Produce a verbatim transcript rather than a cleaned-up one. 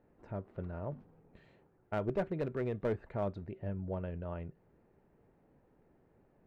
tab for now. Uh, we're definitely going to bring in both cards of the M one oh nine